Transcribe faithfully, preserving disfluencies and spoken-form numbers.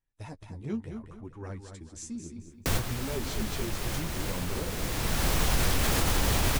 That new doubt would rise to the ceiling, but the nation chose to keep it on the road.